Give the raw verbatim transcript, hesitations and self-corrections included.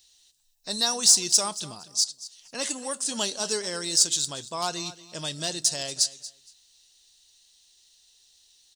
And now we see it's optimized. And I can work through my other areas such as my body and my meta tags